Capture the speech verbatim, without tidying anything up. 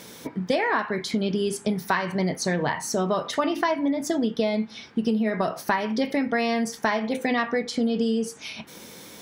their opportunities in five minutes or less. So about twenty-five minutes a weekend, you can hear about five different brands, five different opportunities.